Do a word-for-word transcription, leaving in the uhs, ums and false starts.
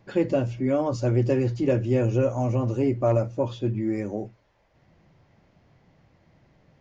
La discrète influence avait averti la Vierge engendrée par la force du héros.